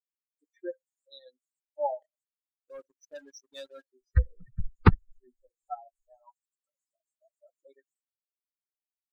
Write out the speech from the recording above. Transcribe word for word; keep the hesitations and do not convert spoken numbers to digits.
to trip and fall. So let's extend this again. Let's just say three point five now. Later.